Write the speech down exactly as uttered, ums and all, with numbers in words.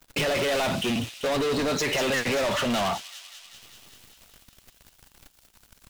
খেলা খেলে লাভ কি? তোমাদের উচিত হচ্ছে খেলা থেকে অপশন নেওয়া।